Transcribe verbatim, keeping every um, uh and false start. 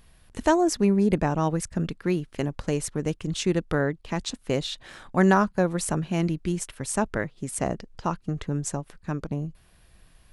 The fellows we read about always come to grief in a place where they can shoot a bird, catch a fish, or knock over some handy beast for supper, he said, talking to himself for company.